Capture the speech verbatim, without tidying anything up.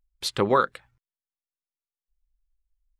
To work.